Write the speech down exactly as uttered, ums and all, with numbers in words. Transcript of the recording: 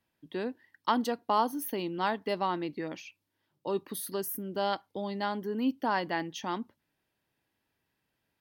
ancak bazı sayımlar devam ediyor. Oy pusulasında oynandığını iddia eden Trump,